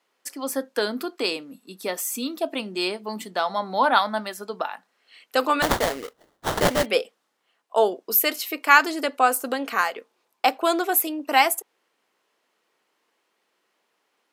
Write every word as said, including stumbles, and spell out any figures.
que você tanto teme e que assim que aprender vão te dar uma moral na mesa do bar. Então, comentando, C D B, ou o certificado de depósito bancário, é quando você empresta